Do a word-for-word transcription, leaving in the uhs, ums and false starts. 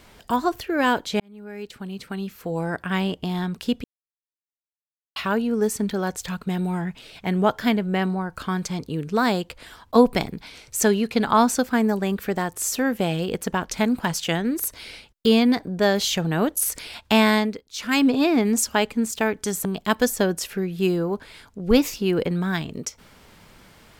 All throughout January twenty twenty-four, I am keeping how you listen to Let's Talk Memoir and what kind of memoir content you'd like open. So you can also find the link for that survey. It's about ten questions in the show notes, and chime in so I can start designing episodes for you with you in mind.